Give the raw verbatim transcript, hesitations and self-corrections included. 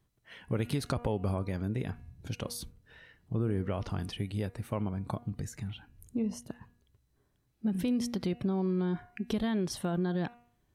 Och det kan ju skapa obehag även det, förstås. Och då är det ju bra att ha en trygghet i form av en kompis kanske. Just det. Men finns det typ någon gräns för när det